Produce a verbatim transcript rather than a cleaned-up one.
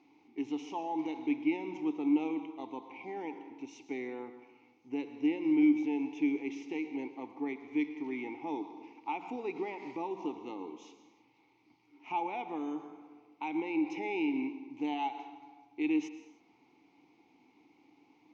is a psalm that begins with a note of apparent despair that then moves into a statement of great victory and hope. I fully grant both of those. However, I maintain that it is